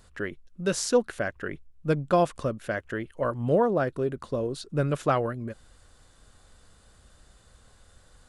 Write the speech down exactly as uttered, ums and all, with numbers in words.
factory, the silk factory, the golf club factory are more likely to close than the flouring mill.